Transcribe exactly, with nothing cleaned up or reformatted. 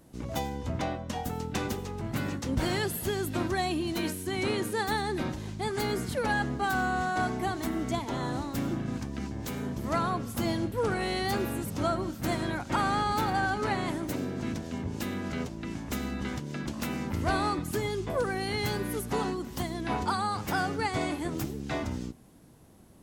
This is the rainy season, and there's trouble coming down. Frogs in princess clothing are all around. Frogs in princess clothing are all around.